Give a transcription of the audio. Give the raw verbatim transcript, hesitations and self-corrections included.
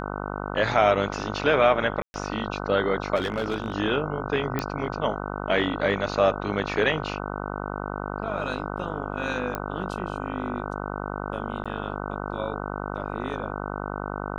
É raro, antes a gente levava, né, pra sítio, tá, igual eu te falei, mas hoje em dia não tenho visto muito não. Aí, aí na sua turma é diferente? Cara, então, é, antes de, da minha atual carreira,